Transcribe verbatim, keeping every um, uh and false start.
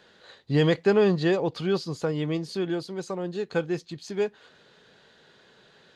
Yemekten önce oturuyorsun sen yemeğini söylüyorsun ve sana önce karides cipsi ve